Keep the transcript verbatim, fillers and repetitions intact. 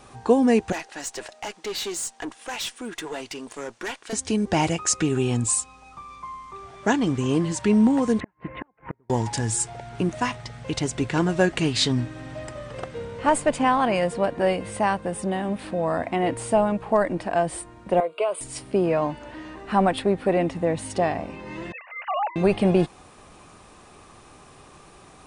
Gourmet breakfast of egg dishes and fresh fruit awaiting for a breakfast-in-bed experience. Running the inn has been more than just a job for the Walters. In fact, it has become a vocation. Hospitality is what the South is known for, and it's so important to us that our guests feel how much we put into their stay. We can be